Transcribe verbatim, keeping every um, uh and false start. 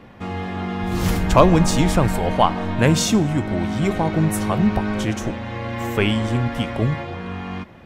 传闻其上所画乃秀玉谷移花宫藏宝之处，飞鹰地宫。